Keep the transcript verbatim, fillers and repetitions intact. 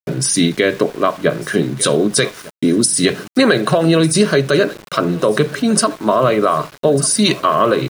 人士嘅獨立人權組織表示啊，呢名抗議女子係第一頻道嘅編輯瑪麗娜·奧斯瓦尼